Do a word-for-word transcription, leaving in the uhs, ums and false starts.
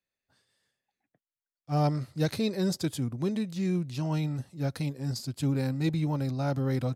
Um, Yaqeen Institute. When did you join Yaqeen Institute? And maybe you want to elaborate or